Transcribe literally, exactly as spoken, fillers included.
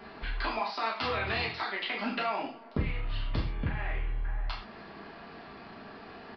Come outside through that name talking, can't condone.